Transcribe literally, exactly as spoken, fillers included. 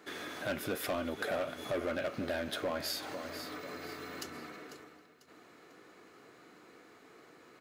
And for the final cut, I run it up and down twice.